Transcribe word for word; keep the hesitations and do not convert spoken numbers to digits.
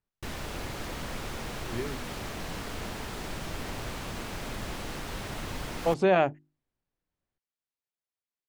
O sea,